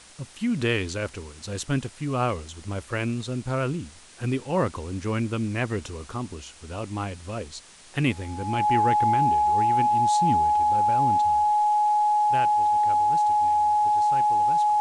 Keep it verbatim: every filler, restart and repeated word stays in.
A few days afterwards I spent a few hours with my friends and Paralis, and the oracle enjoined them never to accomplish, without my advice, anything that might be recommended or even insinuated by Valentine. That was the Kabbalistic name of the disciple of Esquil.